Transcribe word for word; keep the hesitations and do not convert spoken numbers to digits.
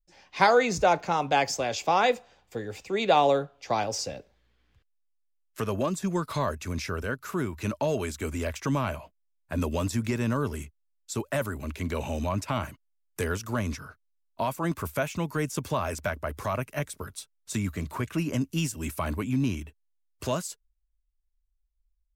harrys.com backslash five for your three dollars trial set. For the ones who work hard to ensure their crew can always go the extra mile, and the ones who get in early so everyone can go home on time, there's Grainger, offering professional-grade supplies backed by product experts so you can quickly and easily find what you need. Plus,